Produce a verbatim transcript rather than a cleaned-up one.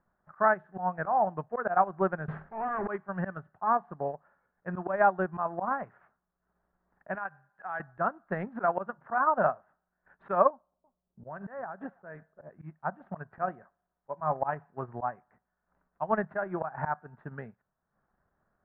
Christ long at all. And before that, I was living as far away from Him as possible in the way I lived my life. And I'd, I'd done things that I wasn't proud of. So, one day, I just say, I just want to tell you what my life was like. I want to tell you what happened to me.